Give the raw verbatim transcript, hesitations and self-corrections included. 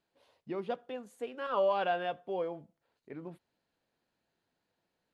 E eu já pensei na hora, né? Pô, eu, ele não